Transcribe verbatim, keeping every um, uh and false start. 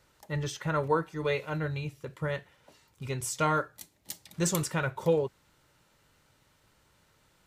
and just kind of work your way underneath the print. You can start, this one's kind of cold.